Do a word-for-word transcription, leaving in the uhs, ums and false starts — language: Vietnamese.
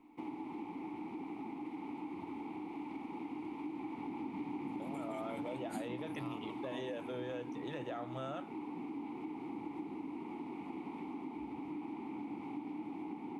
Đúng rồi, bởi vậy có kinh nghiệm đây tôi chỉ là cho ông hết.